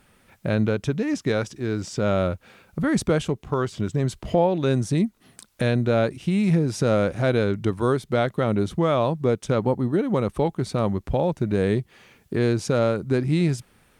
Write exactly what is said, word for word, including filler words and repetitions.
And uh, today's guest is uh, a very special person. His name is Paul Lindsay, and uh, he has uh, had a diverse background as well. But uh, what we really want to focus on with Paul today is uh, that he has